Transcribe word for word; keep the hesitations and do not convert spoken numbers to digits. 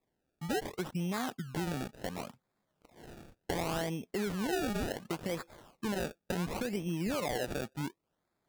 this is not doing it for me. And it was really weird because, you know, I'm sure that you realize that the